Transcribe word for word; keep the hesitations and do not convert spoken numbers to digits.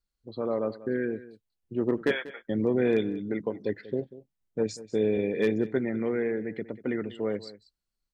O sea, la verdad es que yo creo que dependiendo del, del contexto, este, es dependiendo de, de qué tan peligroso es.